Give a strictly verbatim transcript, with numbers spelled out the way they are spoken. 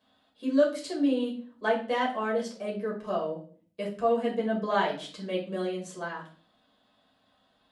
He looks to me like that artist Edgar Poe, if Poe had been obliged to make millions laugh.